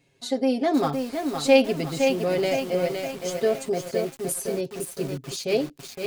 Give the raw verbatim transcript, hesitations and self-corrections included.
değil ama, değil ama şey gibi düşün, şey gibi, böyle, şey böyle üç dört metrelik bir sineklik gibi bir şey.